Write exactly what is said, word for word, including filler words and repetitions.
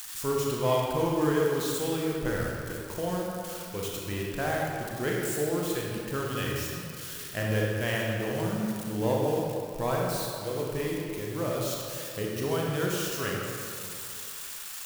first of October, it was fully apparent that Corinth was to be attacked with great force and determination, and that Van Dorn, Lovell, Price, Villepigue, and Rust had joined their strength